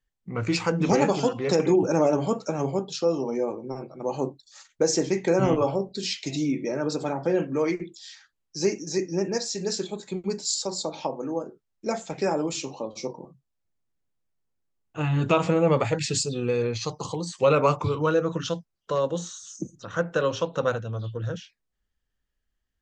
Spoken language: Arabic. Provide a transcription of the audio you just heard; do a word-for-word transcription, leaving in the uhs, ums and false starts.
مفيش حد وانا بياكل بحط يا بياكل دو، انا انا بحط انا بحط شويه صغيره، انا أنا بحط. بس الفكره ان انا ما امم. بحطش كتير يعني. انا بس انا فعلا اللي هو ايه، زي زي نفس الناس اللي بتحط كميه الصلصه الحمراء، اللي هو لفه كده على وشه وخلاص، شكرا. آه تعرف ان انا ما بحبش الس- الشطه خالص، ولا باكل ولا باكل شطه. بص، حتى لو شطه بارده ما باكلهاش.